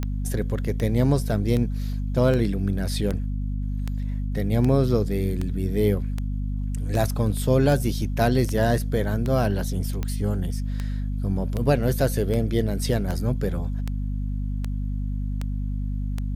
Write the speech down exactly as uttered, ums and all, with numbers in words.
porque teníamos también toda la iluminación, teníamos lo del video, las consolas digitales ya esperando a las instrucciones, como bueno, estas se ven bien ancianas, ¿no? Pero